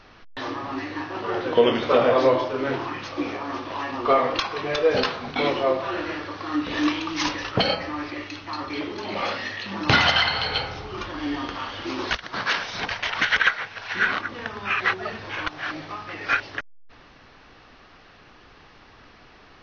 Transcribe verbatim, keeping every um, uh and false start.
kolmekymmentäkahdeksan. Karttimia edelleen. Toisaalta.